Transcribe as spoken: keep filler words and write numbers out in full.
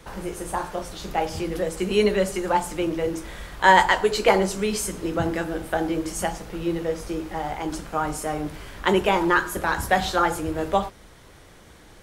Because it's a South Gloucestershire-based university, the University of the West of England, uh, which again has recently won government funding to set up a university uh, enterprise zone. And again, that's about specialising in robotics.